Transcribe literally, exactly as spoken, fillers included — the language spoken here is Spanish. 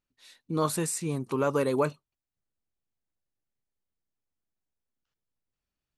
No sé si en tu lado era igual.